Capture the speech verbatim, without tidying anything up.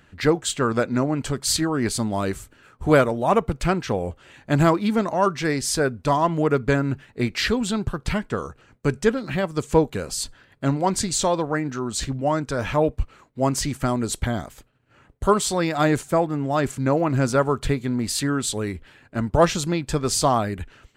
jokester that no one took serious in life, who had a lot of potential, and how even R J said Dom would have been a chosen protector, but didn't have the focus, and once he saw the Rangers, he wanted to help once he found his path. Personally, I have felt in life no one has ever taken me seriously and brushes me to the side,